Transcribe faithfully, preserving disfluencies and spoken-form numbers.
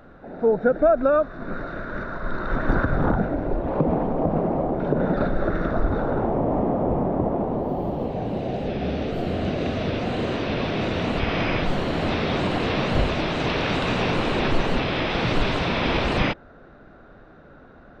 Fortsätt paddla!